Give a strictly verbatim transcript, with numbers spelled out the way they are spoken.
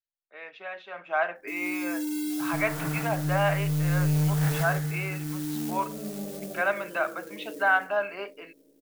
آآ شاشة مش عارف إيه، حاجات كتيرة هتلاقيها إيه، آآ remote مش عارف إيه، remote sport الكلام من ده، بس مش هتلاقي عندها الإيه،